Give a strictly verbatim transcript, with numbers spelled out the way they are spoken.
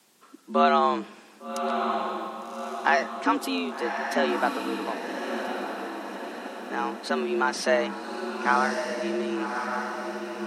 But, um, I come to you to tell you about the root of all. Now, some of you might say, Kyler, do you mean